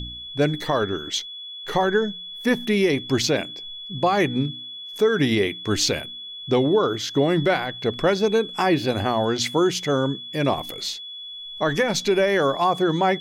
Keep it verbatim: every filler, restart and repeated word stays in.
than Carter's. Carter, fifty-eight percent. Biden, thirty-eight percent. The worst going back to President Eisenhower's first term in office. Our guests today are author Mike